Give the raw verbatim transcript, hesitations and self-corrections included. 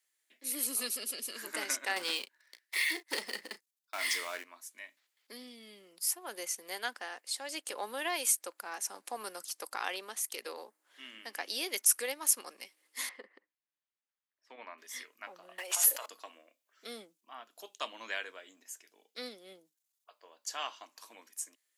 確かに感じはありますね。うん、そうですね。なんか正直オムライスとかそのポムの木とかありますけど、うん、なんか家で作れますもんね。そうなんですよ。なんかパスタとかも、うん、まあ凝ったものであればいいんですけど、うんうん、あとはチャーハンとかも別に